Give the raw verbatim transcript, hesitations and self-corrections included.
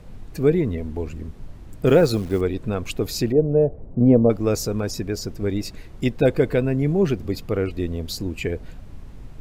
творением Божьим. Разум говорит нам, что Вселенная не могла сама себя сотворить, и так как она не может быть порождением случая,